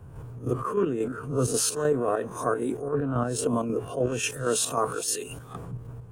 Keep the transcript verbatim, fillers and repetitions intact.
The Kulig was a sleigh ride party organized among the Polish aristocracy.